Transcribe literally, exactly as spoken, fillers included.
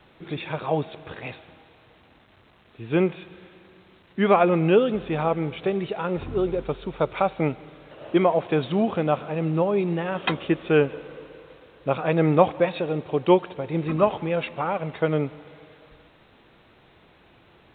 wirklich herauspressen. Sie sind überall und nirgends, sie haben ständig Angst, irgendetwas zu verpassen, immer auf der Suche nach einem neuen Nervenkitzel, nach einem noch besseren Produkt, bei dem sie noch mehr sparen können.